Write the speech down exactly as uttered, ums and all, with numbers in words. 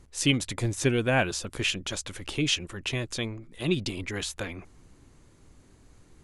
seems to consider that a sufficient justification for chancing any dangerous thing.